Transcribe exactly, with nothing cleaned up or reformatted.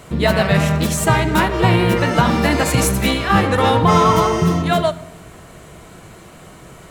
Ja, da möchte ich sein mein Leben lang, denn das ist wie ein Roman. YOLO.